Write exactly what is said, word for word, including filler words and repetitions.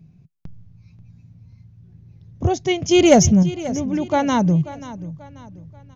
Просто интересно. Люблю Канаду.